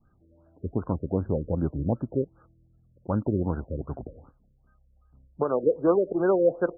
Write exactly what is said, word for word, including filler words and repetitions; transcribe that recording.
Esto es consecuencia del cambio climático. ¿Cuánto debemos estar preocupados? Bueno, yo, yo primero voy a hacer